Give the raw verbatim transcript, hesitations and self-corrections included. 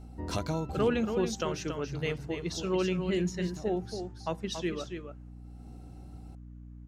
Rolling Forks Township was named for its rolling hills and forks of its river.